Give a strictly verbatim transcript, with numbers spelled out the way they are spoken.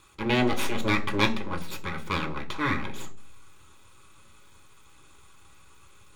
a man that she's not connected with is by family ties.